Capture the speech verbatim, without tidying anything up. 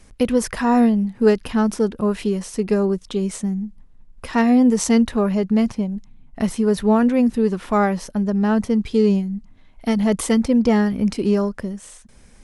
It was Chiron who had counseled Orpheus to go with Jason. Chiron the centaur had met him as he was wandering through the forest on the mountain Pelion, and had sent him down into Iolcus.